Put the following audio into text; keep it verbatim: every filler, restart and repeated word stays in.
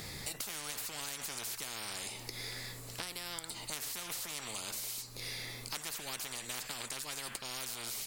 into it flying to the sky. I know. It's so seamless. I'm just watching it now. That's why there are pauses.